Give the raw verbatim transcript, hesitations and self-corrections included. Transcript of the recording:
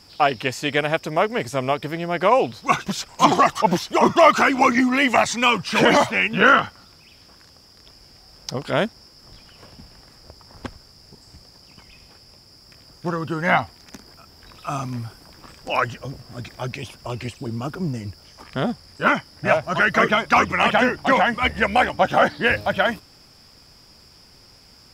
I guess you're going to have to mug me because I'm not giving you my gold. Okay, well, you leave us no choice then. Yeah. Okay. What do we do now? Um, well, I, I, I guess I guess we mug them then. Huh? Yeah? Yeah. yeah. Okay, okay, okay. Go, go, okay, okay. Go, okay. You mug them. Okay. Yeah. Okay.